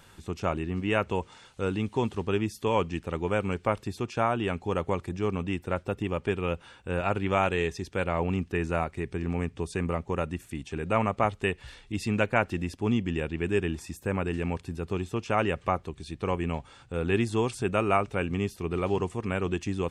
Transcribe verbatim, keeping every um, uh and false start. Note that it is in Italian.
sociali. Rinviato eh, l'incontro previsto oggi tra governo e parti sociali, ancora qualche giorno di trattativa per eh, arrivare, si spera, a un'intesa che per il momento sembra ancora difficile. Da una parte i sindacati disponibili a rivedere il sistema degli ammortizzatori sociali a patto che si trovino eh, le risorse, dall'altra il ministro del lavoro Fornero deciso a